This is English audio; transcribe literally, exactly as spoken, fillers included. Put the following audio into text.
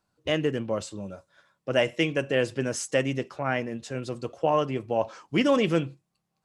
ended in Barcelona. But I think that there's been a steady decline in terms of the quality of ball. We don't even